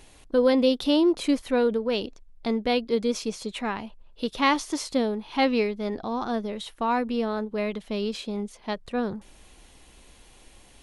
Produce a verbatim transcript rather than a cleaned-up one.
But when they came to throw the weight, and begged Odysseus to try, he cast a stone heavier than all others far beyond where the Phaeacians had thrown.